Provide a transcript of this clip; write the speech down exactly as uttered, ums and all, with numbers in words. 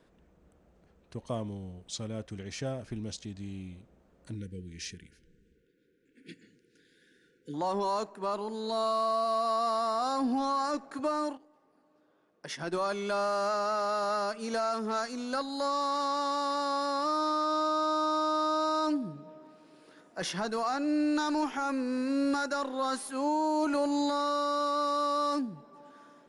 تقام صلاة العشاء في المسجد النبوي الشريف. الله أكبر الله أكبر، أشهد أن لا إله إلا الله، أشهد أن محمدًا رسول الله.